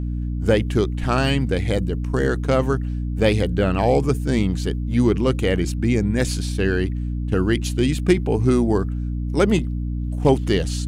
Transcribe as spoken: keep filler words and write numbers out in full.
They took time. They had their prayer cover. They had done all the things that you would look at as being necessary to reach these people who were, let me quote this,